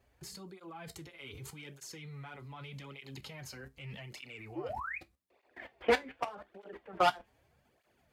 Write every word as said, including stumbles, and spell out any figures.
would still be alive today if we had the same amount of money donated to cancer in nineteen eighty-one. Terry Fox would have survived